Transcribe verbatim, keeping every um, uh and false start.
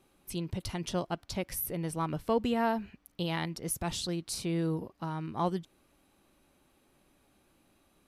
seen potential upticks in Islamophobia, and especially to um, all the